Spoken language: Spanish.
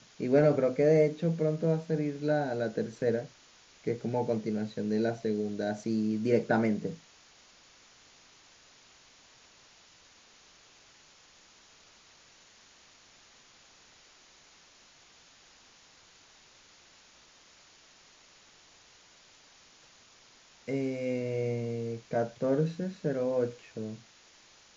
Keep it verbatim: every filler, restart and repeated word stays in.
Y bueno, creo que de hecho pronto va a salir la, la tercera, que es como continuación de la segunda, así directamente. Eh, catorce cero ocho.